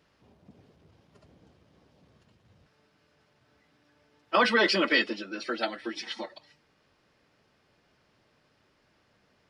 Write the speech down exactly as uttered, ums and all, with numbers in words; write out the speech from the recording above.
How much are we actually going to pay attention to this first time I first fuck off?